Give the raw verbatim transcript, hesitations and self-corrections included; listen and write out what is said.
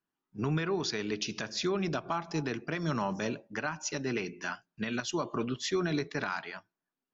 Numerose le citazioni da parte del premio Nobel Grazia Deledda nella sua produzione letteraria.